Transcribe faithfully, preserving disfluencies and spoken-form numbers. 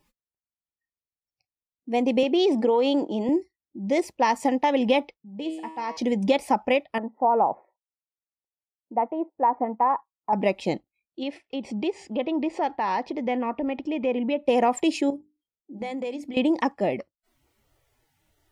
When the baby is growing in, this placenta will get disattached, will get separate and fall off. That is placenta abrasion. If it's dis getting disattached, then automatically there will be a tear of tissue. Then there is bleeding occurred.